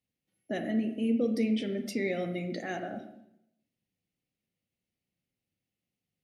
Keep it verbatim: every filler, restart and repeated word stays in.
that any Able Danger material named Ada